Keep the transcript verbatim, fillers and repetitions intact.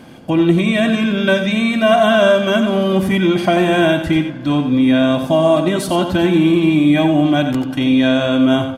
قل هي للذين آمنوا في الحياة الدنيا خالصة يوم القيامة